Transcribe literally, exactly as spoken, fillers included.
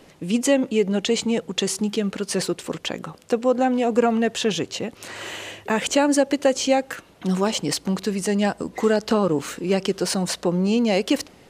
widzem i jednocześnie uczestnikiem procesu twórczego. To było dla mnie ogromne przeżycie. A chciałam zapytać, jak, no właśnie, z punktu widzenia kuratorów, jakie to są wspomnienia, jakie w